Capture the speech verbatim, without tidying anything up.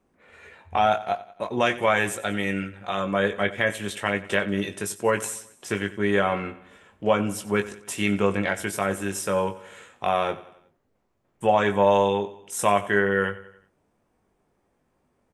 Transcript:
Uh, uh, likewise, I mean, uh, my my parents are just trying to get me into sports, specifically um, ones with team building exercises. So, uh, volleyball, soccer,